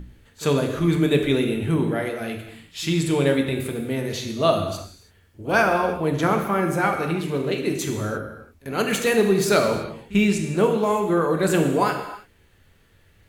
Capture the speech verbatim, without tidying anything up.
So like, who's manipulating who, right? Like, she's doing everything for the man that she loves. Well, when John finds out that he's related to her, and understandably so, he's no longer or doesn't want